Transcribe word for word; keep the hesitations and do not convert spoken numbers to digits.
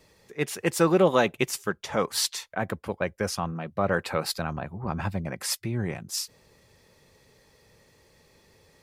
It's it's a little like it's for toast. I could put like this on my butter toast and I'm like, ooh, I'm having an experience.